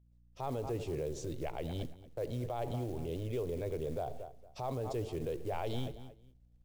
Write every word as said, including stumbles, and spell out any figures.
他们这群人是亚裔，在一八一五年、一六年那个年代，他们这群的亚裔